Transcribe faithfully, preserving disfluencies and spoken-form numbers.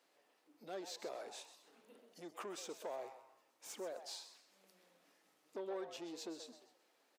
nice guys. You crucify threats. The Lord Jesus